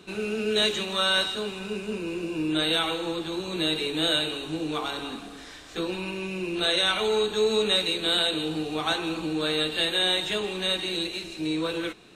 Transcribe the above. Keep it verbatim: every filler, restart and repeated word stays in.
النجوى ثم يعودون لما نهوا عنه ثم يعودون لما نهوا عنه ويتناجون بالإثم والعدوان